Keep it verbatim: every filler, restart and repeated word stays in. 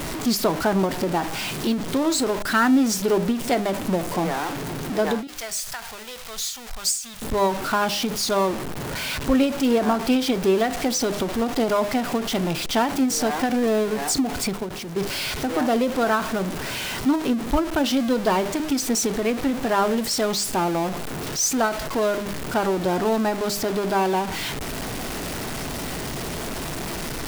tisto, kar morate dati. In to z rokami zdrobite med moko. Ja. Da ja. Dobite tako lepo suho sipo, kašico. Poleti je malo težje delati, ker so toplote roke hoče mehčati in so ja. Kar cmokci hoče biti. Tako ja. Da lepo rahlo. No in pol pa že dodajte, ki ste si prej pripravili vse ostalo. Sladkor, kar od arome boste dodala.